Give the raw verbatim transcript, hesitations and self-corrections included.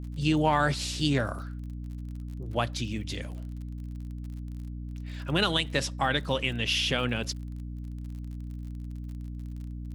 You are here. What do you do? I'm going to link this article in the show notes.